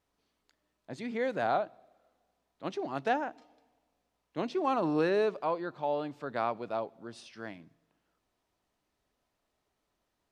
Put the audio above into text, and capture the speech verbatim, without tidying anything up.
As you hear that, don't you want that? Don't you want to live out your calling for God without restraint?